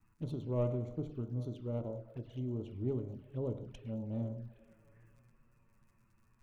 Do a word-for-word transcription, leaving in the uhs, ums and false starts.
Missus Rogers whispered Missus Rattle that he was really an elegant young man.